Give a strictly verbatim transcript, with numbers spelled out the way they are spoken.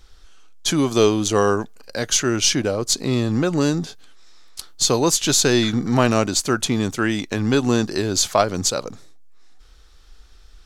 Two of those are extra shootouts in Midland. So let's just say Minot is thirteen and three and Midland is five and seven.